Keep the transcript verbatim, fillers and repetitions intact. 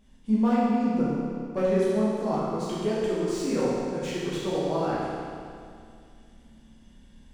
He might need them, but his one thought was to get to Lucille if she were still alive.